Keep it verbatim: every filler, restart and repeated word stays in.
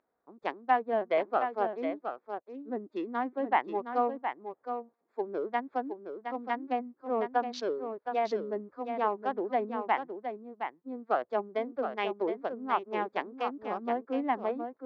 Ông chẳng bao giờ để vợ phật ý. ý. Mình chỉ nói với mình bạn một nói câu. Với bạn một câu. Phụ nữ đánh phấn, phụ nữ đánh không đánh ghen, rồi tâm sự, gia đình mình không giàu có đủ đầy như bạn, đủ đầy như bạn, nhưng vợ chồng đến từng này tuổi vẫn ngọt ngào chẳng kém thỏ mới cưới là mấy.